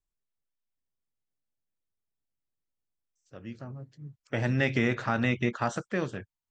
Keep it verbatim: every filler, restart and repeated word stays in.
सभी काम आती है, पहनने के, खाने के, खा सकते हो उसे?